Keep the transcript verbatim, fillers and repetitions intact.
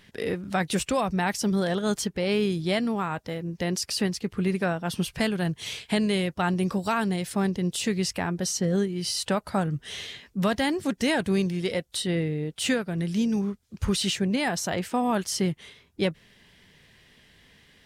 øh, vagt jo stor opmærksomhed allerede tilbage i januar, da den dansk-svenske politiker Rasmus Paludan, han øh, brændte en koran af foran den tyrkiske ambassade i Stockholm. Hvordan vurderer du egentlig, at øh, tyrkerne lige nu positionerer sig i forhold til ja,